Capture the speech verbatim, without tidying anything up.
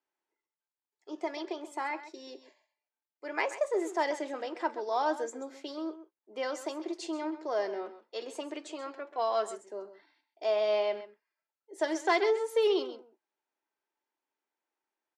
E também pensar que, por mais que essas histórias sejam bem cabulosas, no fim, Deus sempre tinha um plano. Ele sempre tinha um propósito. É... São histórias, assim...